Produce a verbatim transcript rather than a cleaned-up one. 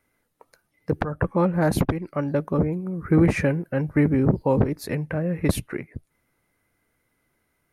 The protocol has been undergoing revision and review over its entire history.